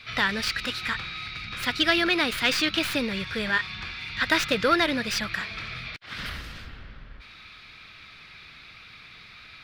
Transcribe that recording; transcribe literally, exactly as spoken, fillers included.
あの宿敵か。先が読めない最終決戦の行方は果たしてどうなるのでしょうか。